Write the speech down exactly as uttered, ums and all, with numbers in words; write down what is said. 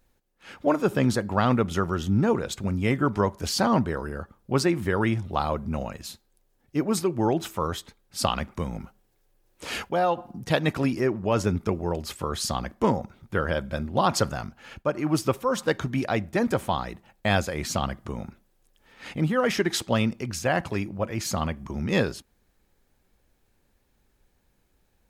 One of the things that ground observers noticed when Yeager broke the sound barrier was a very loud noise. It was the world's first sonic boom. Well, technically it wasn't the world's first sonic boom. There have been lots of them, but it was the first that could be identified as a sonic boom. And here I should explain exactly what a sonic boom is.